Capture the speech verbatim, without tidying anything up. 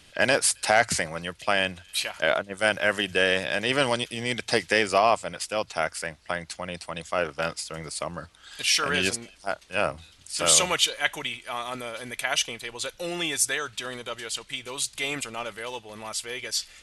And it's taxing when you're playing yeah. an event every day. And even when you, you need to take days off, and it's still taxing, playing twenty, twenty-five events during the summer. It sure and is. Just, and yeah. So. There's so much equity on the in the cash game tables that only is there during the W S O P. Those games are not available in Las Vegas